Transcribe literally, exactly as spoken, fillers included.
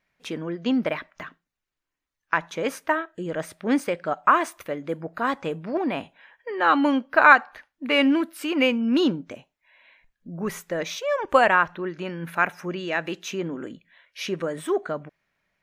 vecinul din dreapta. Acesta îi răspunse că astfel de bucate bune n-a mâncat de nu ține în minte. Gustă și împăratul din farfuria vecinului și văzu că